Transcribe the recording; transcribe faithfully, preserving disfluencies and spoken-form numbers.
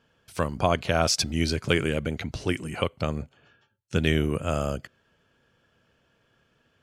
from podcasts to music. Lately, I've been completely hooked on the new uh,